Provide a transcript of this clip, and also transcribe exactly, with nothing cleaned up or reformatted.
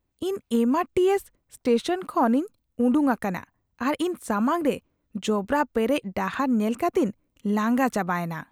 ᱤᱧ ᱮᱢ ᱟᱨ T S station ᱠᱷᱚᱱᱤᱧ ᱩᱰᱩᱠ ᱟᱠᱟᱱᱟ ᱟᱨ ᱤᱧ ᱥᱟᱢᱟᱝ ᱨᱮ ᱡᱚᱵᱽᱨᱟ ᱯᱮᱨᱮᱡ ᱰᱟᱦᱟᱨ ᱧᱮᱞ ᱠᱟᱛᱮᱧ ᱞᱟᱸᱜᱟ ᱪᱟᱵᱟᱭᱮᱱᱟ ᱾